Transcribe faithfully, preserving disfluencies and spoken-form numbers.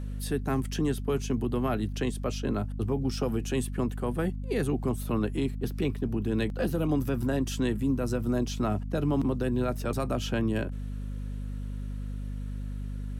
Sobie tam w czynie społecznym budowali część z Paszyna, z Boguszowej, część z Piątkowej. Jest ukonstruowany ich, jest piękny budynek. To jest remont wewnętrzny, winda zewnętrzna, termomodernizacja, zadaszenie.